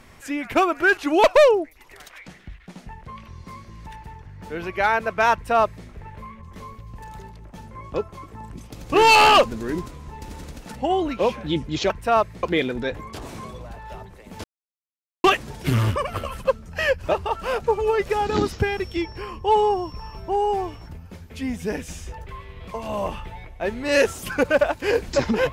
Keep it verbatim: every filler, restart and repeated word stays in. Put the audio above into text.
See you coming, bitch! Woohoo! There's a guy in the bathtub. Oh! Ah! The room. Holy oh, shit! You you shot up me a little bit. What? Oh my god! I was panicking. Oh! Oh! Jesus! Oh! I missed!